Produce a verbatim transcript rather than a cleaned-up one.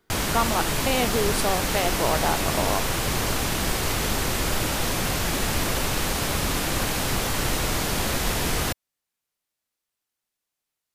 gamla trähus och trädgårdar och